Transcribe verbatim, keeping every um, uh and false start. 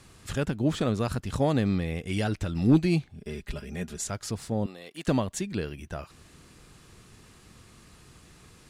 נבחרת הגרוף של המזרח התיכון הם אייל תלמודי, קלרינט וסקסופון, איתמר ציגלר, גיטרה.